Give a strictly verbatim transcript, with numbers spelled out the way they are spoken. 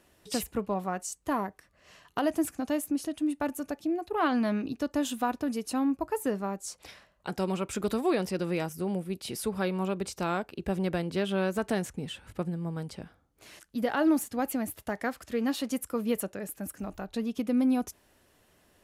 Chcę spróbować, tak. Ale tęsknota jest, myślę, czymś bardzo takim naturalnym i to też warto dzieciom pokazywać. A to może przygotowując je do wyjazdu mówić, słuchaj, może być tak i pewnie będzie, że zatęsknisz w pewnym momencie. Idealną sytuacją jest taka, w której nasze dziecko wie, co to jest tęsknota, czyli kiedy my nie od